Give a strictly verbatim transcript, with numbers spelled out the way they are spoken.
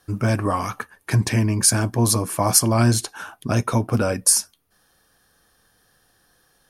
bedrock containing samples of fossilized lycopodites.